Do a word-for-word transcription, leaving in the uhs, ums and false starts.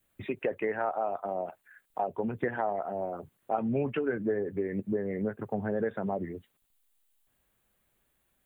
crisis que aqueja a, a, a, ¿cómo es que es? a, a, a muchos de, de, de, de nuestros congéneres samarios.